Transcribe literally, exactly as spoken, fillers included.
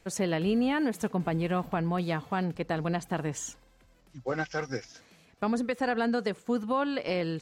En la línea, nuestro compañero Juan Moya. Juan, ¿qué tal? Buenas tardes. Buenas tardes. Vamos a empezar hablando de fútbol. El